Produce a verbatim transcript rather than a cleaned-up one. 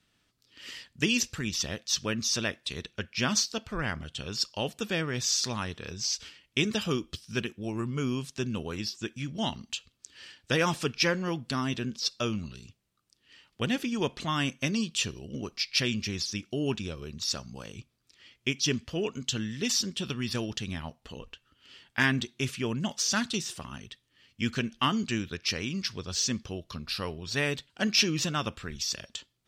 These presets, when selected, adjust the parameters of the various sliders in the hope that it will remove the noise that you want. They are for general guidance only. Whenever you apply any tool which changes the audio in some way, it's important to listen to the resulting output, and if you're not satisfied, you can undo the change with a simple control Z and choose another preset.